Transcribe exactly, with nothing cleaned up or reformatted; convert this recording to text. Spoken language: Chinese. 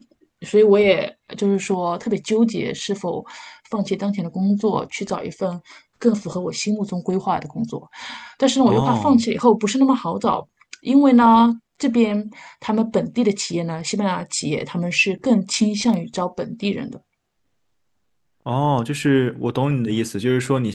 所以我也就是说特别纠结是否放弃当前的工作，去找一份更符合我心目中规划的工作。但是呢，我又怕放哦，弃以后不是那么好找，因为呢，这边他们本地的企业呢，西班牙企业他们是更倾向于招本地人的。哦，就是我懂你的意思，就是说你